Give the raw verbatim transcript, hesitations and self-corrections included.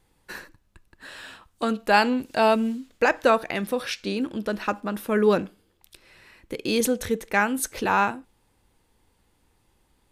Und dann ähm, bleibt er auch einfach stehen und dann hat man verloren. Der Esel tritt ganz klar